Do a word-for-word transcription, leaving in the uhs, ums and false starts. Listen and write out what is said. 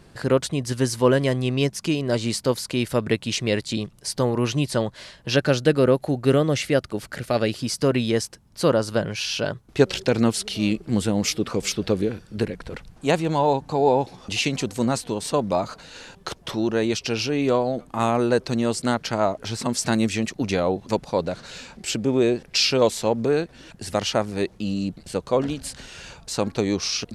rocznic wyzwolenia niemieckiej nazistowskiej fabryki śmierci. Z tą różnicą, że każdego roku grono świadków krwawej historii jest coraz węższe. Piotr Tarnowski, Muzeum Stutthof w Sztutowie, dyrektor. Ja wiem o około dziesięciu dwunastu osobach, które jeszcze żyją, ale to nie oznacza, że są w stanie wziąć udział w obchodach. Przybyły trzy osoby z Warszawy i z okolic. Są to już